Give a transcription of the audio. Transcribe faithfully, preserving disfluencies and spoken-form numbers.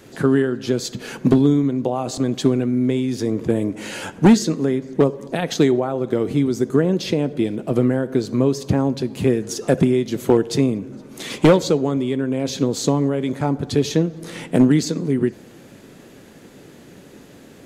career just bloom and blossom into an amazing thing. Recently, well, actually a while ago, he was the grand champion of America's Most Talented Kids at the age of fourteen. He also won the International Songwriting Competition and recently retired.